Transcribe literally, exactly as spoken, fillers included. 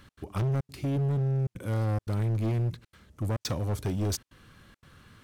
andere Themen äh, dahingehend, du warst ja auch auf der I S